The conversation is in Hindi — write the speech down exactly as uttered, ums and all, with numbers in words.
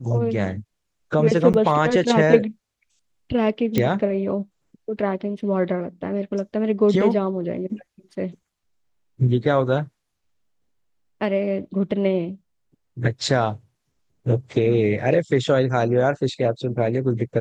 घूम और के आए, कम से मेरे को कम बस पांच या छह। ट्रैकिंग ट्रैकिंग क्या? मत कराइयो। तो ट्रैकिंग से बहुत डर लगता है, मेरे को लगता है मेरे गोड्डे क्यों? जाम हो जाएंगे ट्रैकिंग से। ये क्या होता है? अरे घुटने। अच्छा। ओके। अरे फिश ऑयल खा लियो यार, फिश कैप्सूल खा लियो, कुछ दिक्कत